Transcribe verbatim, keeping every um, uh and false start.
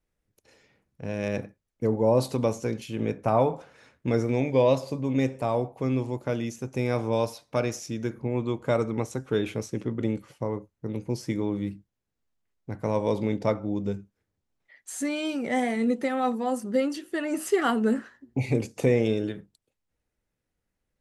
Eu gosto bastante de metal, mas eu não gosto do metal quando o vocalista tem a voz parecida com o do cara do Massacration. Eu sempre brinco, falo, eu não consigo ouvir aquela voz muito aguda. Sim, é, ele tem uma voz bem diferenciada. Ele tem, ele